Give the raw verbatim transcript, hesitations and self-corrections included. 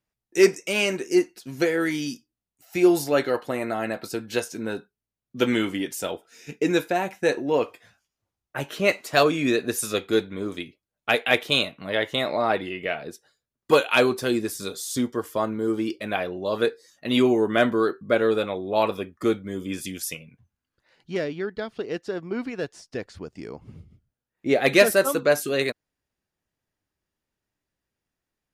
It and it very feels like our Plan nine episode just in the the movie itself. In the fact that, look, I can't tell you that this is a good movie. I, I can't. Like, I can't lie to you guys. But I will tell you this is a super fun movie, and I love it, and you will remember it better than a lot of the good movies you've seen. Yeah, you're definitely... It's a movie that sticks with you. Yeah, I guess that's some... the best way I can...